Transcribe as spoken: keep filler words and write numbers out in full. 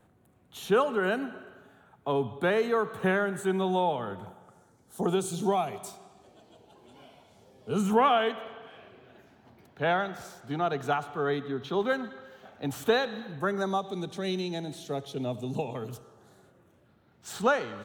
Children, obey your parents in the Lord, for this is right. This is right. Parents, do not exasperate your children. Instead, bring them up in the training and instruction of the Lord. Slaves,